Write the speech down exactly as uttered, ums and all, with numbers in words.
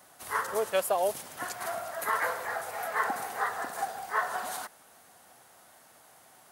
Gut, hörst du auf?